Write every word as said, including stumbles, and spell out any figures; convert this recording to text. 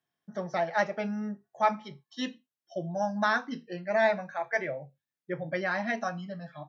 สงสัยอาจจะเป็นความผิดที่ผมมองมาร์คผิดเองก็ได้มั้งครับก็เดี๋ยวเดี๋ยวผมไปย้ายให้ตอนนี้ได้ไหมครับ